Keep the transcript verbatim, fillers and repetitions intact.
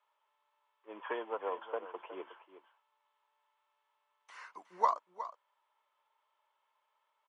in favor of Salva Kiir. Well, well.